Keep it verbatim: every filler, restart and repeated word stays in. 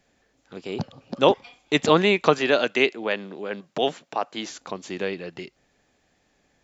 Okay. Nope. It's only considered a date when when both parties consider it a date.